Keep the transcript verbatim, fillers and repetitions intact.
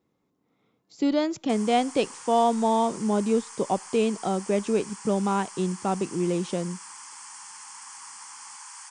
students can then take four more modules to obtain a graduate diploma in public relation